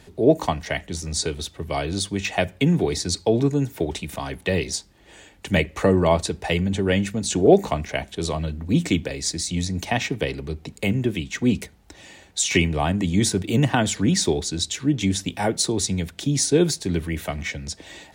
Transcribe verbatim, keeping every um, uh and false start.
or contractors and service providers which have invoices older than forty-five days. To make pro-rata payment arrangements to all contractors on a weekly basis using cash available at the end of each week. Streamline the use of in-house resources to reduce the outsourcing of key service delivery functions